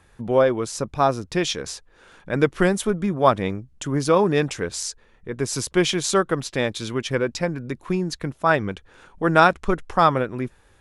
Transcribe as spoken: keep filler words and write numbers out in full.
The boy was supposititious, and the prince would be wanting, to his own interests, if the suspicious circumstances which had attended the queen's confinement were not put prominently